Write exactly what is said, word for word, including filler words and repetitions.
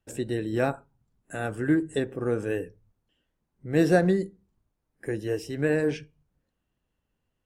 Fidelia, un v'lu éprouvé. Mes amis, que dit Simège,